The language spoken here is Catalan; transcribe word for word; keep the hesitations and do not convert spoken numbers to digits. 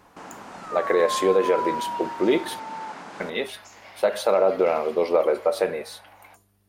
La creació de jardins públics subterranis s'ha accelerat durant els dos darrers decennis.